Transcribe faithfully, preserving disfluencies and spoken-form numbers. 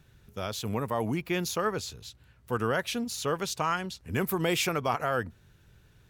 with us in one of our weekend services. For directions, service times, and information about our